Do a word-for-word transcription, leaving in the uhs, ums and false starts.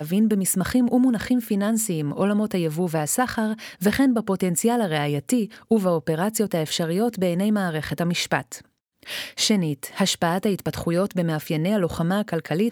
להבין במסמכים ומונחים פיננסיים, עולמות היבוא והסחר, וכן בפוטנציאל הראייתי ובאופרציות האפשריות בעיני מערכת המשפט. שנית, השפעת ההתפתחויות במאפייני הלוחמה הכלכלית